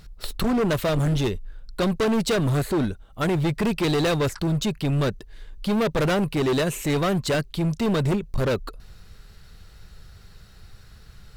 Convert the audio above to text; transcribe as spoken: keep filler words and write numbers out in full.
स्थूल नफा म्हणजे कंपनीच्या महसूल आणि विक्री केलेल्या वस्तूंची किंमत किंवा प्रदान केलेल्या सेवांच्या किंमतीमधील फरक.